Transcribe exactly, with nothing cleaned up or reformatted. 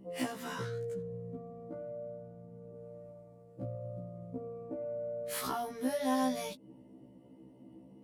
erwacht. Frau Müller lächelt.